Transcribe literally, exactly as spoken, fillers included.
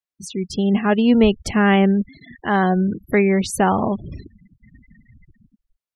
this routine? How do you make time um, for yourself?